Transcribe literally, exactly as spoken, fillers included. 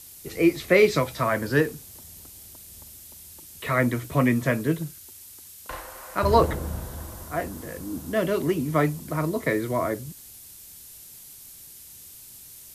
It's, it's face-off time, is it? Kind of pun intended. Have a look. I, uh, no, don't leave. I had a look at it is what I...